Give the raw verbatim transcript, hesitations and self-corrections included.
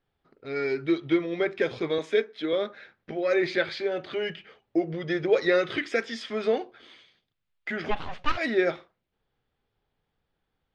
heu, de de mon mètre quatre-vingt-sept, tu vois? Pour aller chercher un truc au bout des doigts. Il y a un truc satisfaisant que je retrouve pas ailleurs.